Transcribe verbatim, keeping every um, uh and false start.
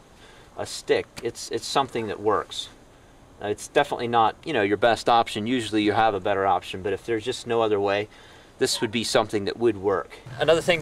a stick, it's it's something that works. Uh, it's definitely not, you know, your best option. Usually you have a better option, but if there's just no other way, this would be something that would work. Another thing